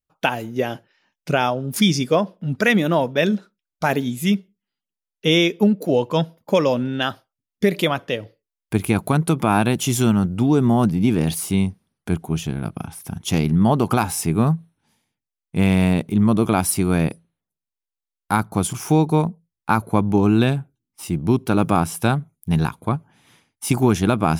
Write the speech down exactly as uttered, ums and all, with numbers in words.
battaglia tra un fisico, un premio Nobel, Parisi, e un cuoco, Colonna. Perché, Matteo? Perché a quanto pare ci sono due modi diversi per cuocere la pasta. C'è il modo classico, e il modo classico è acqua sul fuoco, acqua bolle, si butta la pasta nell'acqua, si cuoce la pasta